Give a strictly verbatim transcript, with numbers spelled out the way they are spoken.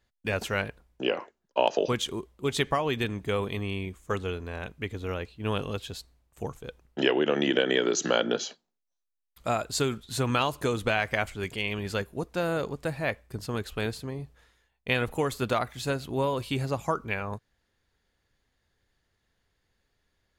That's right. Yeah, awful. Which which they probably didn't go any further than that because they're like, you know what, let's just forfeit. Yeah, we don't need any of this madness. Uh, so so Mouth goes back after the game and he's like, what the what the heck? Can someone explain this to me? And of course the doctor says, well, he has a heart now.